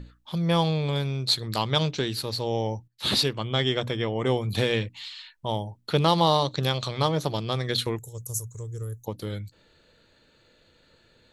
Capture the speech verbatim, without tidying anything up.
한 명은 지금 남양주에 있어서 사실 만나기가 되게 어려운데, 어, 그나마 그냥 강남에서 만나는 게 좋을 것 같아서 그러기로 했거든.